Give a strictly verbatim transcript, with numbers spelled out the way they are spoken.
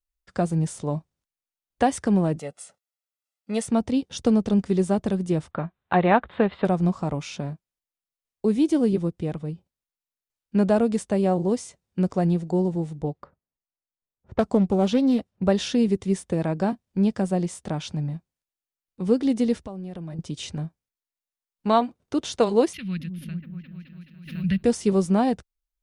Занесло. Таська молодец. Не смотри, что на транквилизаторах девка, а реакция все равно хорошая. Увидела его первой. На дороге стоял лось, наклонив голову вбок. В таком положении большие ветвистые рога не казались страшными. Выглядели вполне романтично. «Мам, тут что, лоси водятся?» Да пес его знает,